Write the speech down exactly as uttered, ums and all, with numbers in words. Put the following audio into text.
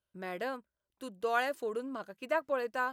Madam, तूं दोळे फोडून म्हाका कित्याक पळयता?